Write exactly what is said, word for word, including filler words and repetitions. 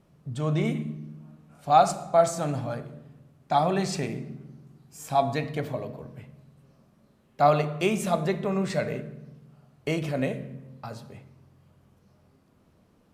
যদি first person হয় তাহলে সে সাবজেক্টকে ফলো করবে, তাহলে এই সাবজেক্ট অনুসারে এইখানে আসবে।